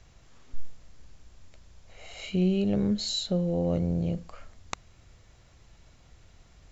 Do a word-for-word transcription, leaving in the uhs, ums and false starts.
фильм соник